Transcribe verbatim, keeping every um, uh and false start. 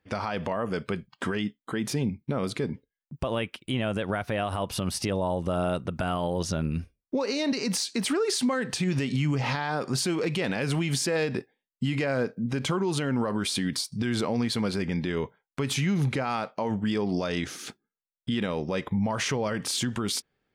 the high bar of it, but great, great scene. No, it was good. But like, you know, that Raphael helps him steal all the, the bells and. Well, and it's it's really smart, too, that you have. So, again, as we've said, you got the turtles are in rubber suits. There's only so much they can do. But you've got a real life, you know, like martial arts super